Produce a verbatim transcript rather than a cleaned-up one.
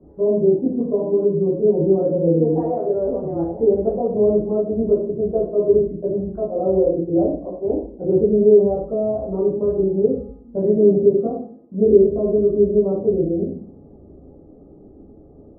तो हम basic to top model जो होते हैं होने वाले हैं, ये सारे अवेलेबल होने वाले हैं। तो ये बताओ दो स्मार्ट टीवी बत्तीस इंच का स्ट्रॉबेरी छियालीस इंच का पड़ा हुआ है फिलहाल। ओके, जैसे कि ये है आपका नॉन स्मार्ट टीवी है थर्टी टू इंचेस का, ये एट थाउजेंड रुपीज में आपको दे देंगे।